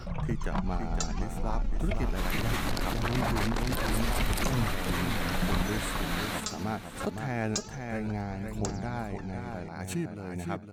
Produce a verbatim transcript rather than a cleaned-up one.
ที่จะมาลึกลับธุรกิจหลายๆอย่างกับลงทุนลงทุนซึ่งคนด้วยสามารถทดแทนทดแทนงานคนได้ในหลายอาชีพเลยนะครับ